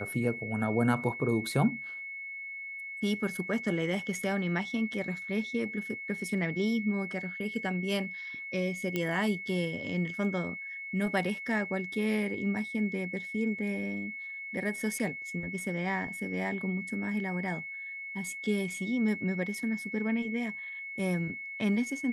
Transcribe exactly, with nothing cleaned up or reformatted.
fotografía con una buena postproducción? Sí, por supuesto, la idea es que sea una imagen que refleje profe- profesionalismo, que refleje también eh, seriedad y que en el fondo no parezca cualquier imagen de perfil de, de red social, sino que se vea, se vea algo mucho más elaborado. Así que sí, me, me parece una súper buena idea. Em, en ese sentido,